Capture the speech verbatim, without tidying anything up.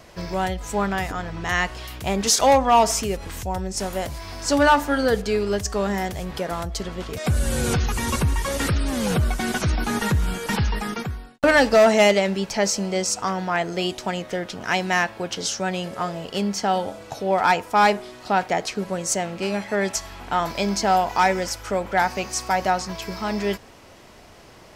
run Fortnite on a Mac and just overall see the performance of it. So without further ado, let's go ahead and get on to the video. I'm gonna go ahead and be testing this on my late twenty thirteen iMac, which is running on an Intel Core i five clocked at two point seven gigahertz, um, Intel Iris Pro graphics five thousand two hundred.